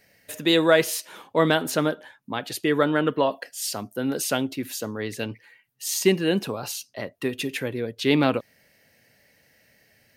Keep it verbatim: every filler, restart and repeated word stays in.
to be a race or a mountain summit, might just be a run around the block, something that sung to you for some reason, send it in to us at dirtchurchradio at gmail dot com.